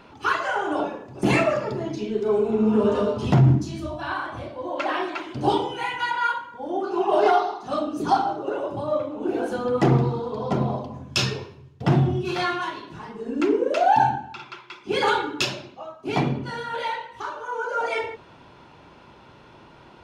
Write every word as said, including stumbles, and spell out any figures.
하늘로 세월을 지르러 김치소가 되고 나니 동네가 모두 모여 정석으로 버무려서 옹기양아리 가득 기담 깃들에